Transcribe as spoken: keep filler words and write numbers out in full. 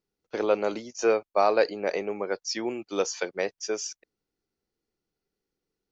Per l'analisa vala ina enumeraziun dallas fermezias.